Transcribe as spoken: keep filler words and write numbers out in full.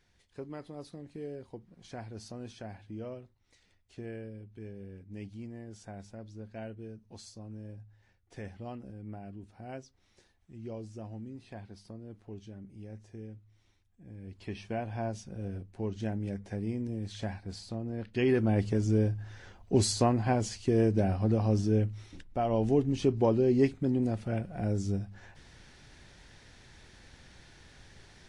خدمتتون عرض کنم که خب شهرستان شهریار که به نگین سرسبز غرب استان تهران معروف هست، یازدهمین شهرستان پرجمعیت کشور هست، پرجمعیت ترین شهرستان غیر مرکز استان هست که در حال حاضر برآورد میشه بالای یک میلیون نفر از